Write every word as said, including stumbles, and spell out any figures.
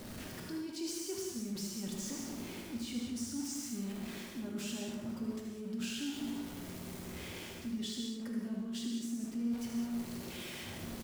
кто нечестив в своем сердце, и чье присутствие нарушает покой твоей души. Ты решил никогда больше не смотреть